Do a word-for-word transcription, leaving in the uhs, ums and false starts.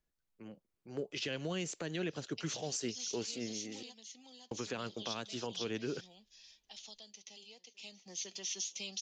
Mo- mo- je dirais moins espagnol et presque plus français aussi. On peut faire un comparatif entre les deux.